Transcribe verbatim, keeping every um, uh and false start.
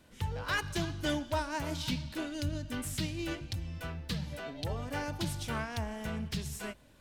I don't know why she couldn't see what I was trying to say.